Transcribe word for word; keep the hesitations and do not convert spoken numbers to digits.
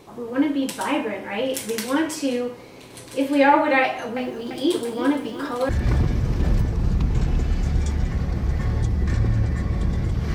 We want to be vibrant, right? We want to, if we are what I, we, we eat, we want to be colorful.